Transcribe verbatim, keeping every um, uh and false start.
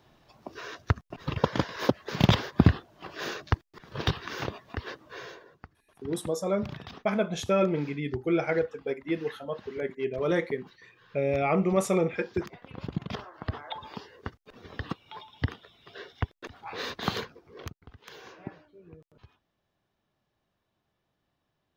فلوس مثلا، فاحنا بنشتغل من جديد وكل حاجه بتبقى جديد والخامات كلها جديده، ولكن آه، عنده مثلا حته